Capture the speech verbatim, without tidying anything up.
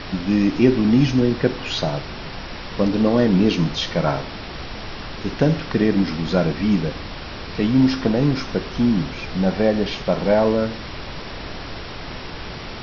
de hedonismo encapuçado, quando não é mesmo descarado. De tanto querermos gozar a vida, caímos que nem os patinhos na velha esparrela